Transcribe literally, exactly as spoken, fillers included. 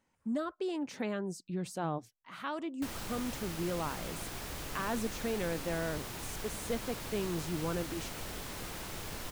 Not being trans yourself, how did you come to realize as a trainer there are specific things you want to be